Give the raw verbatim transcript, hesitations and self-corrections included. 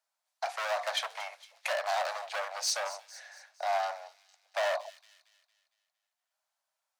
I feel like I should be getting out and enjoying the sun. Um, but